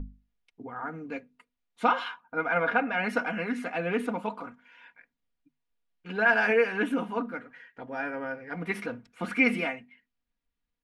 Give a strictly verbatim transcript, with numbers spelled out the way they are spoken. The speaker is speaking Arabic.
وعندك صح. انا انا بخمن، انا لسه انا لسه انا لسه بفكر. لا لا، انا لسه بفكر. طب انا يا عم تسلم، فوسكيز يعني.